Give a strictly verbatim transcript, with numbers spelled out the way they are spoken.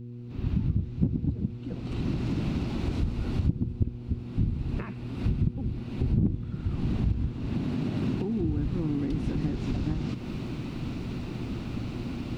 Oh, everyone raised their heads like that.